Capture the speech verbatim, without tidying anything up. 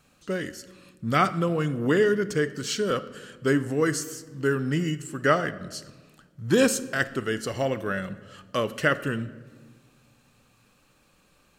space. Not knowing where to take the ship, they voice their need for guidance. This activates a hologram of Captain